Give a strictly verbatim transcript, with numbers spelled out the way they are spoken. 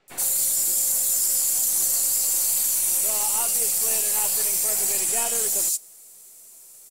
So obviously they're not fitting perfectly together because